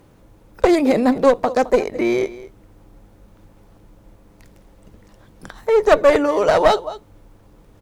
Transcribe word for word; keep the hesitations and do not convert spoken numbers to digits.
ก็ยังเห็นทำตัวปกติดีใครจะไปรู้แล้วว่า